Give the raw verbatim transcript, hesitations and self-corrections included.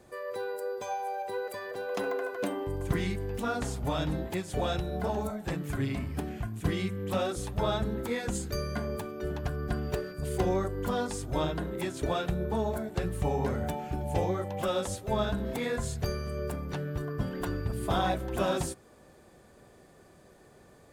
Three plus one is one more than three. Three plus one is four plus one is one more than four. Four plus one is five plus